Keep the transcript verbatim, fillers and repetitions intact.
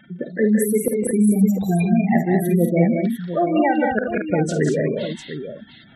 every single day, well, we have the perfect place for you.